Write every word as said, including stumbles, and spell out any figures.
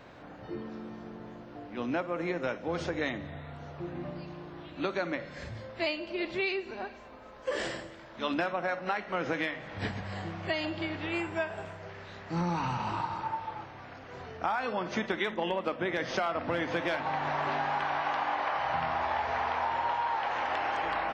You'll never hear that voice again. Look at me. Thank you, Jesus. You'll never have nightmares again. Thank you, Jesus. I want you to give the Lord the biggest shout of praise again.